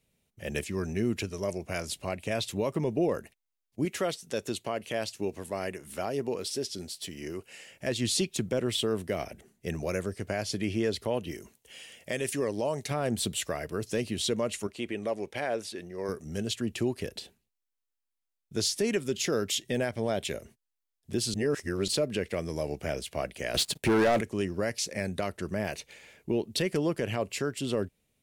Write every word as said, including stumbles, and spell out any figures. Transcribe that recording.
And if you're new to the Level Paths podcast, welcome aboard. We trust that this podcast will provide valuable assistance to you as you seek to better serve God in whatever capacity He has called you. And if you're a long-time subscriber, thank you so much for keeping Level Paths in your ministry toolkit. The state of the church in Appalachia. This is near your subject on the Level Paths podcast. Periodically, Rex and Doctor Matt will take a look at how churches are